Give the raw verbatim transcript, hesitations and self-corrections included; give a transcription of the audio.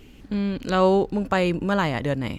อืมแล้วมึงไปเมื่อไหร่อ่ะเดือนไหน